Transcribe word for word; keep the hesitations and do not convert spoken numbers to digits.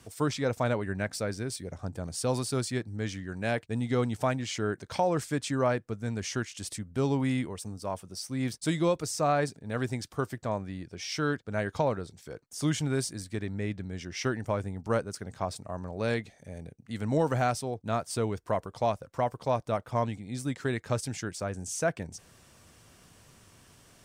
Well, first you got to find out what your neck size is. So you got to hunt down a sales associate and measure your neck. Then you go and you find your shirt. The collar fits you right, but then the shirt's just too billowy or something's off with the sleeves. So you go up a size and everything's perfect on the, the shirt, but now your collar doesn't fit. The solution to this is get a made to measure shirt. And you're probably thinking, Brett, that's going to cost an arm and a leg and even more of a hassle. Not so with Proper Cloth. At proper cloth dot com, you can easily create a custom shirt size in seconds.